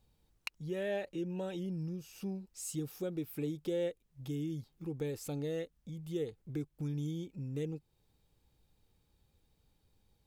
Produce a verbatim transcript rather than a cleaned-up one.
Yɛ ema inusu siefue be flɛi kɛ gei irobɛ sangɛ idiɛ be kwini nɛnu